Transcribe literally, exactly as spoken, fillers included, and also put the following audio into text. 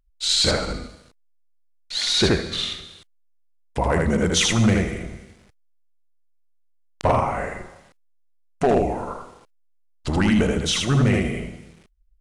seven, six, five minutes remaining. Five, four, three minutes remaining.